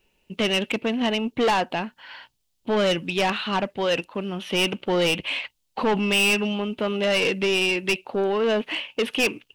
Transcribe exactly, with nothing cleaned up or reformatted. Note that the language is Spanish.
tener que pensar en plata, poder viajar, poder conocer, poder comer un montón de, de, de cosas. Es que